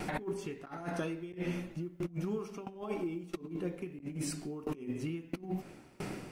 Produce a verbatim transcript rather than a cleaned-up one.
করছে তারা চাইবে যে পুজোর সময় এই ছবিটাকে রিলিজ করতে, যেহেতু